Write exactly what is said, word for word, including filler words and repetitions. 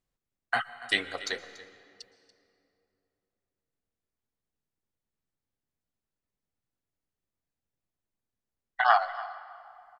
จริงครับจริงอ่า